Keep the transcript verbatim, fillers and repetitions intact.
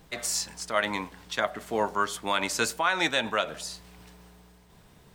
It's starting in chapter four, verse one. He says, "Finally then, brothers,